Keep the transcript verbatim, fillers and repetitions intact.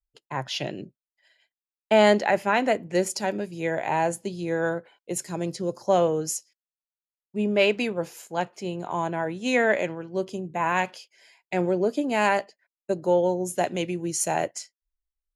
action. And I find that this time of year, as the year is coming to a close, we may be reflecting on our year and we're looking back and we're looking at the goals that maybe we set